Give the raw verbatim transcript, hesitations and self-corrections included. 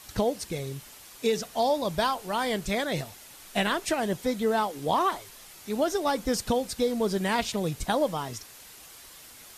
Colts game is all about Ryan Tannehill. And I'm trying to figure out why. It wasn't like this Colts game was a nationally televised.